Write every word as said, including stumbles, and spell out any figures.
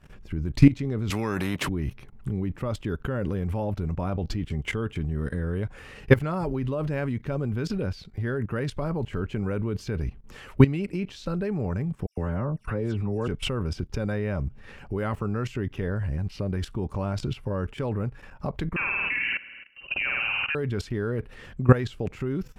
through the teaching of His Word each week. And we trust you're currently involved in a Bible teaching church in your area. If not, we'd love to have you come and visit us here at Grace Bible Church in Redwood City. We meet each Sunday morning for our praise and worship service at ten a.m. We offer nursery care and Sunday school classes for our children up to encourage us here at Graceful Truth